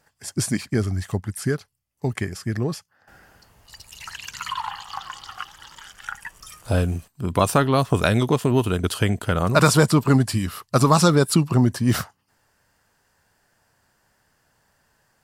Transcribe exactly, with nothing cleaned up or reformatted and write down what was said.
Es ist nicht irrsinnig kompliziert. Okay, es geht los. Ein Wasserglas, was eingegossen wird, oder ein Getränk, keine Ahnung. Ah, das wäre zu primitiv. Also Wasser wäre zu primitiv.